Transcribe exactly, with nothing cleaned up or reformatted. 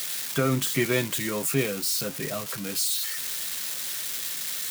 "Don't give in to your fears," said the alchemist.